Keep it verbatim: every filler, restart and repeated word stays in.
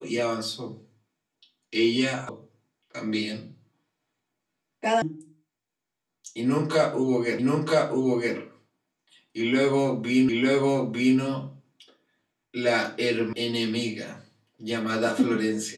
y avanzó. Ella también. Cada... Y nunca hubo guerra. Y nunca hubo guerra. Y luego vino, y luego vino la enemiga llamada Florencia.